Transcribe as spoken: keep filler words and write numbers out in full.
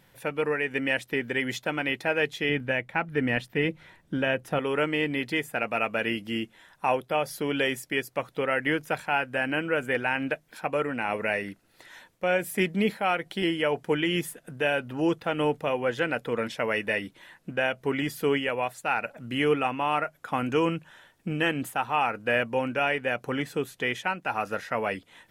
فبروري د میاشتې درې ویشتمه نیټه ده چې د کب د میاشتې له څلورمې نیټې سره برابرېږي او تاسو له اس پی اس پښتو رادیو څخه د نن ورځې لاند خبرونه اورئ. په سیدنی ښار کې یو پولیس د دوو تنو په وژنه تورن شوی دی. د پولیسو یو افسر بیو لامار کاندون نن سهار د بونډای د پولیسو سټیشن ته حاضر شوی